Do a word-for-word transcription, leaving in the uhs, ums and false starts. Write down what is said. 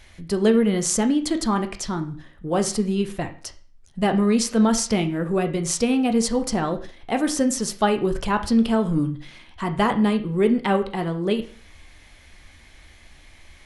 delivered in a semi-Teutonic tongue, was to the effect that Maurice the Mustanger, who had been staying at his hotel ever since his fight with Captain Calhoun, had that night ridden out at a late